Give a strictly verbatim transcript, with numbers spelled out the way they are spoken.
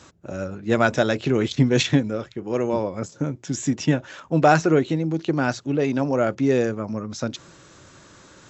یه مطلقی روی کین بشه انداخت که برو بابا مثلا تو سیتی هم اون بحث روی کین این بود که مسئول اینا مربیه و مربی مثلا